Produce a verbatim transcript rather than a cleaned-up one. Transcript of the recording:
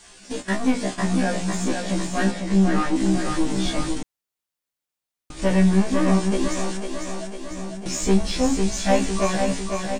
Under the under the message is one to be information. The removal of the essential is right.